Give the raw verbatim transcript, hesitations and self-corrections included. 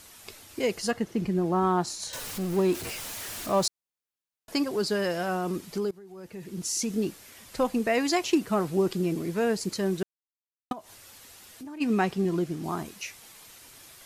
Yeah, because I could think in the last week, I, was, I think it was a um, delivery worker in Sydney talking about, he was actually kind of working in reverse in terms of not, not even making a living wage.